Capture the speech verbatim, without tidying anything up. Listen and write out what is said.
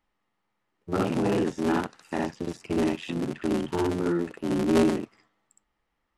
Motorway is not the fastest connection between Hamburg and Munich.